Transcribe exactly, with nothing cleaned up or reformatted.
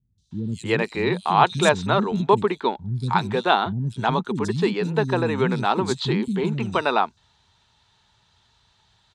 எனக்கு ஆர்ட் கிளாஸ்னா ரொம்ப பிடிக்கும். அங்கதான் நமக்கு பிடிச்ச எந்த கலரை வேணும்னாலும் வச்சு பெயிண்டிங் பண்ணலாம்.